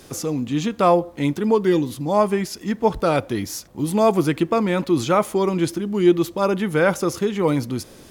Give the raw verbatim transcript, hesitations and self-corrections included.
digital entre modelos móveis e portáteis. Os novos equipamentos já foram distribuídos para diversas regiões do estado.